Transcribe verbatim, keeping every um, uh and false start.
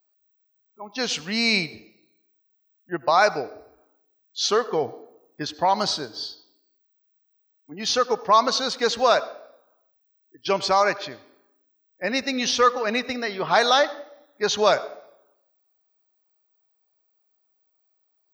Don't just read your Bible. Circle His promises. When you circle promises, guess what? It jumps out at you. Anything you circle, anything that you highlight, guess what?